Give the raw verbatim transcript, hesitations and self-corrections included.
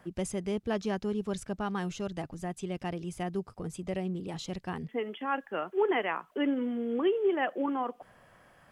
P S D, plagiatorii vor scăpa mai ușor de acuzațiile care li se aduc, consideră Emilia Șercan. Se încearcă punerea în mâinile unor